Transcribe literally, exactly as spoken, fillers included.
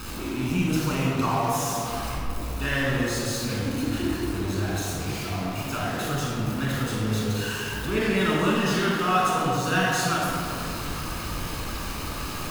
He was playing golf. There was this thing. It was actually, um, sorry, next person, next person listens. Dwayne, what is your thoughts on Zach Snyder?